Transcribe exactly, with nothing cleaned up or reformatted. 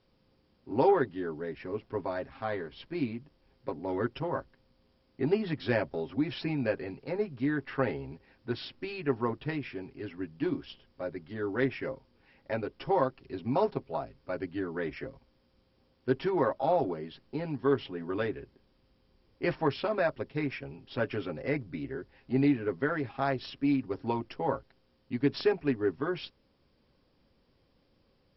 Lower gear ratios provide higher speed, but lower torque. In these examples, we've seen that in any gear train, the speed of rotation is reduced by the gear ratio, and the torque is multiplied by the gear ratio. The two are always inversely related. If for some application, such as an egg beater, you needed a very high speed with low torque, you could simply reverse